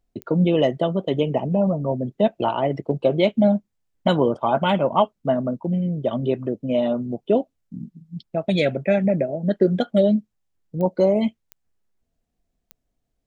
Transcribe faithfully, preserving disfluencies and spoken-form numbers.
Thì cũng như là trong cái thời gian rảnh đó mà ngồi mình xếp lại thì cũng cảm giác nó nó vừa thoải mái đầu óc mà mình cũng dọn dẹp được nhà một chút, cho cái nhà mình nó nó đỡ, nó tươm tất hơn, cũng ok.